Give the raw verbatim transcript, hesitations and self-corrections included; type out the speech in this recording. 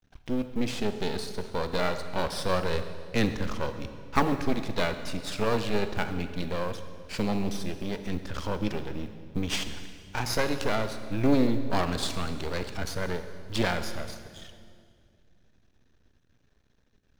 دود میشه به استفاده از آثار انتخابی. همونطوری که در تیتراژ طعم گیلاس شما موسیقی انتخابی رو دارید میشنوید. اثری که از لوی آرمسترانگ و یک اثر جاز هستش.